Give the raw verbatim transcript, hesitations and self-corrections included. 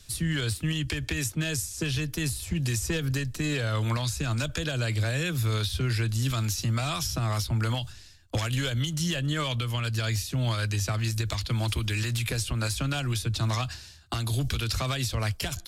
S N U I P P, S N E S, C G T Sud et C F D T ont lancé un appel à la grève ce jeudi vingt-six mars. Un rassemblement aura lieu à midi à Niort devant la direction des services départementaux de l'éducation nationale où se tiendra un groupe de travail sur la carte